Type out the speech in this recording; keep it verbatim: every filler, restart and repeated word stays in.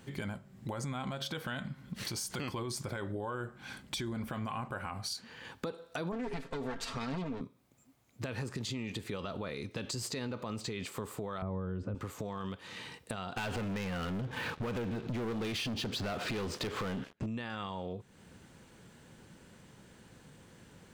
And it wasn't that much different. Just the clothes that I wore to and from the opera house. But I wonder if over time that has continued to feel that way, that to stand up on stage for four hours and perform uh, as a man, whether the, your relationship to that feels different now.